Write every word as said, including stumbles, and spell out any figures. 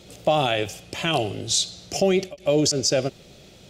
five pounds, zero point zero seven seven.